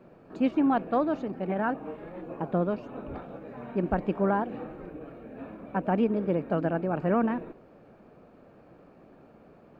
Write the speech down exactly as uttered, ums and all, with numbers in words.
Muchísimo a todos en general, a todos, y en particular a Tarín, el director de Radio Barcelona.